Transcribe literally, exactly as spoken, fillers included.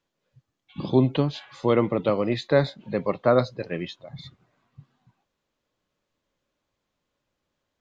Juntos fueron protagonistas de portadas de revistas.